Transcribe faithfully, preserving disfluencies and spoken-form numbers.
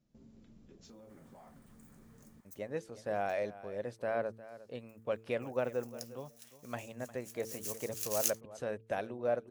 ¿Entiendes? O sea, el poder estar en cualquier lugar del mundo. Imagínate, qué sé yo, quieres probar la pizza de tal lugar